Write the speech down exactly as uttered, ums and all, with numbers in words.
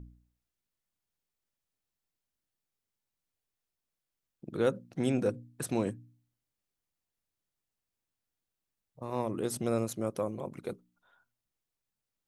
بجد؟ مين ده؟ اسمه ايه؟ اه، الاسم ده انا سمعت عنه قبل كده.